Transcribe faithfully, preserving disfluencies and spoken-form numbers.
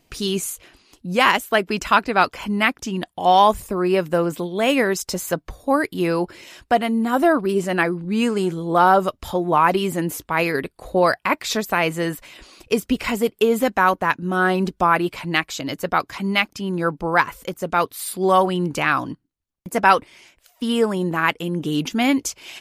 piece, yes, like we talked about, connecting all three of those layers to support you. But another reason I really love Pilates-inspired core exercises is because it is about that mind-body connection. It's about connecting your breath. It's about slowing down. It's about feeling that engagement.